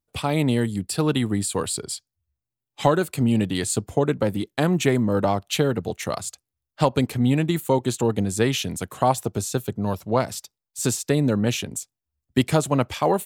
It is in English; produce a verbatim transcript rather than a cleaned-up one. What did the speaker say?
Pioneer Utility Resources. Heart of Community is supported by the M J Murdoch Charitable Trust, helping community-focused organizations across the Pacific Northwest sustain their missions. Because when a powerful